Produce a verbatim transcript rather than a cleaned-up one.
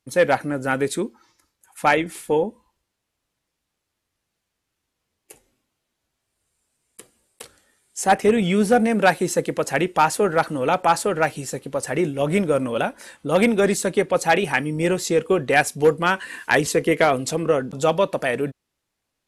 चाहिँ राख्न जाँदैछु five four साथीहरु युजर नेम राखिसके पछाडी पासवर्ड राख्नु होला पासवर्ड राखिसके पछाडी लगइन गर्नु होला लगइन गरिसके पछाडी हामी मेरो शेयरको ड्याशबोर्डमा आइसकेका हुन्छौं र जब तपाईहरु